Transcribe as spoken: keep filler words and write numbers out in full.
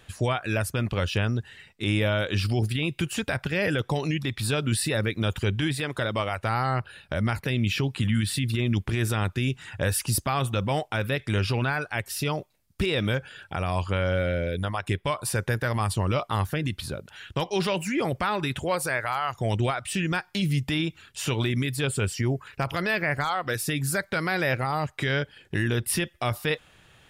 fois la semaine prochaine. Et euh, je vous reviens tout de suite après le contenu de l'épisode aussi avec notre deuxième collaborateur, euh, Martin Michaud, qui lui aussi vient nous présenter euh, ce qui se passe de bon avec le journal Action P M E. Alors, euh, ne manquez pas cette intervention-là en fin d'épisode. Donc, aujourd'hui, on parle des trois erreurs qu'on doit absolument éviter sur les médias sociaux. La première erreur, ben, c'est exactement l'erreur que le type a fait